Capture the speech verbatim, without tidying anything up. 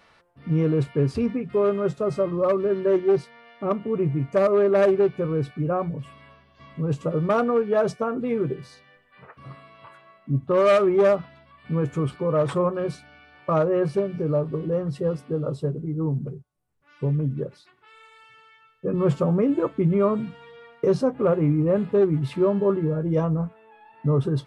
ni el específico de nuestras saludables leyes han purificado el aire que respiramos. Nuestras manos ya están libres y todavía nuestros corazones padecen de las dolencias de la servidumbre, comillas. En nuestra humilde opinión, esa clarividente visión bolivariana nos explica